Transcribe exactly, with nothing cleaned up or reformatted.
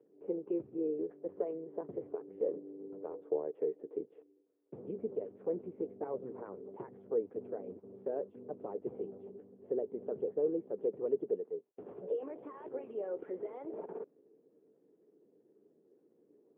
can give you the same satisfaction. That's why I chose to teach. You could get twenty-six thousand pounds tax-free for train. Search, apply to teach. Selected subjects only, subject to eligibility. Gamertag Radio presents